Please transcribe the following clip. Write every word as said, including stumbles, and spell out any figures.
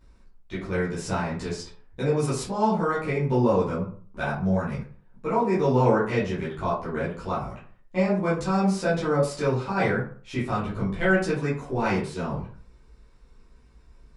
declared the scientist, and there was a small hurricane below them that morning, but only the lower edge of it caught the red cloud. And when Tom sent her up still higher, she found a comparatively quiet zone.